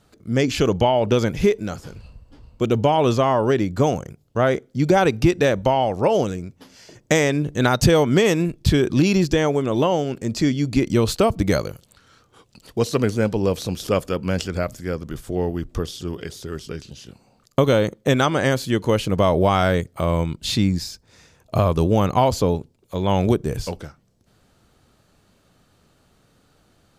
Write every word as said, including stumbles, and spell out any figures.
make sure the ball doesn't hit nothing, but the ball is already going, right? You got to get that ball rolling. And and I tell men to leave these damn women alone until you get your stuff together. What's some example of some stuff that men should have together before we pursue a serious relationship? Okay, and I'm going to answer your question about why um, she's uh, the one also along with this. Okay.